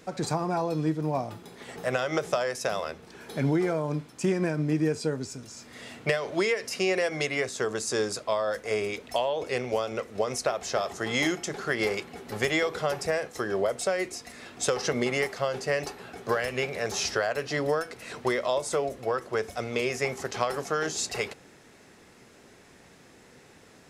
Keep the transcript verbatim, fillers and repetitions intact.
Doctor Tom Allen Lievenwald. And I'm Matthias Allen. And we own T and M Media Services. Now, we at T and M Media Services are a all-in-one, one-stop shop for you to create video content for your websites, social media content, branding and strategy work. We also work with amazing photographers to take